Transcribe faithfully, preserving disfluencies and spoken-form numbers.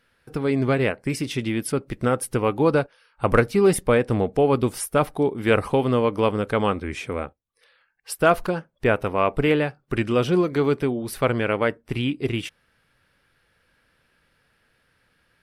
января тысяча девятьсот пятнадцатого года обратилась по этому поводу в Ставку Верховного Главнокомандующего. Ставка пятого апреля предложила ГВТУ сформировать три речи.